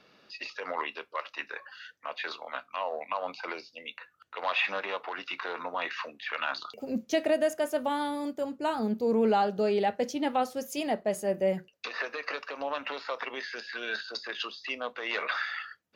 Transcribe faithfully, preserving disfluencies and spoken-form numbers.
sistemului de partide în acest moment. N-au, n-au înțeles nimic. Că mașinăria politică nu mai funcționează. Ce credeți că se va întâmpla în turul al doilea? Pe cine va susține P S D? P S D cred că în momentul ăsta trebuie să se, să se susțină pe el.